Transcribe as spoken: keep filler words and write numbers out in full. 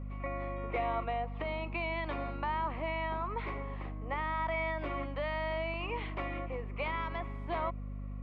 Got me thinking about him night and day. He's got me so